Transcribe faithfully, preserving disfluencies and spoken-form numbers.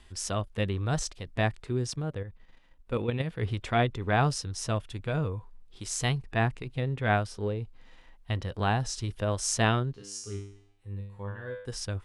himself that he must get back to his mother, but whenever he tried to rouse himself to go, he sank back again drowsily, and at last he fell sound asleep in the corner of the sofa.